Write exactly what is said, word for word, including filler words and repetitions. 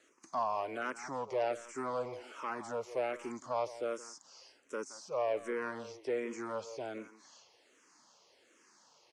uh, natural gas drilling, hydrofracking process that's uh, very dangerous and